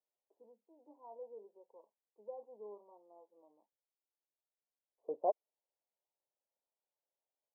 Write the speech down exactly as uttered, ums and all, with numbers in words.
Pürüzsüz bir hale gelecek o. Güzelce yoğurman lazım ama. Şeker?